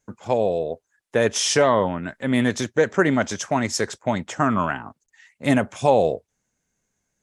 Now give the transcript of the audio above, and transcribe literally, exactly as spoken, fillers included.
poll that's shown, I mean, it's just pretty much a twenty-six point turnaround in a poll.